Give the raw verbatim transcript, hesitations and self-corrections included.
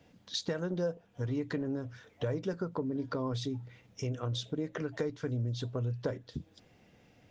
stellende rekeninge, duidelike kommunikasie en aanspreeklikheid van die munisipaliteit.